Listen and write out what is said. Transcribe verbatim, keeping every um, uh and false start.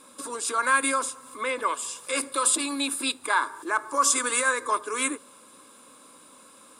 Funcionarios menos. Esto significa la posibilidad de construir